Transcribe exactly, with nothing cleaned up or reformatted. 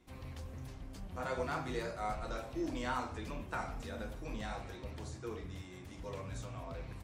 paragonabile a, ad alcuni altri, non tanti, ad alcuni altri compositori di, di colonne sonore.